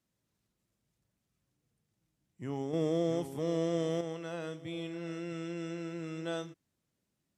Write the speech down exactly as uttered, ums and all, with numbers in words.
يوفون بالنذر